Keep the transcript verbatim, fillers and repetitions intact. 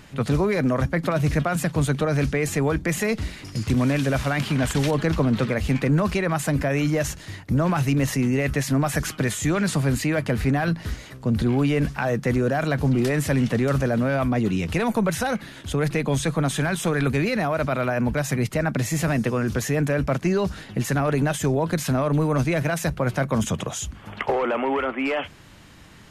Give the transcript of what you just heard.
del gobierno. Respecto a las discrepancias con sectores del P S o el P C, el timonel de la Falange, Ignacio Walker, comentó que la gente no quiere más zancadillas, no más dimes y diretes, no más expresiones ofensivas que al final contribuyen a deteriorar la convivencia al interior de la nueva mayoría. Queremos conversar sobre este Consejo Nacional, sobre lo que viene ahora para la democracia cristiana, precisamente con el presidente del partido, el senador Ignacio Walker. Senador, muy buenos días, gracias por estar con nosotros. Hola, muy buenos días.